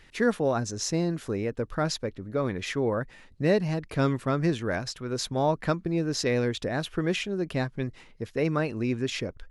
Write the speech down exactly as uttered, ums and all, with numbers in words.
Cheerful as a sand flea at the prospect of going ashore, Ned had come from his rest with a small company of the sailors to ask permission of the captain if they might leave the ship.